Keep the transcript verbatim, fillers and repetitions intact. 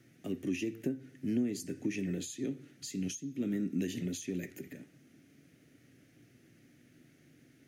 El projecte no és de cogeneració, sinó simplement de generació elèctrica.